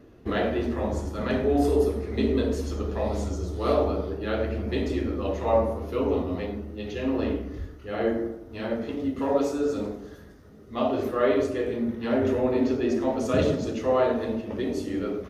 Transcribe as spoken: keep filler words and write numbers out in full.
Make these promises. They make all sorts of commitments to the promises as well. That, you know, they convince you that they'll try and fulfil them. I mean, you generally, you know, you know, pinky promises and Mother's Graves get in, you know, drawn into these conversations to try and, and convince you that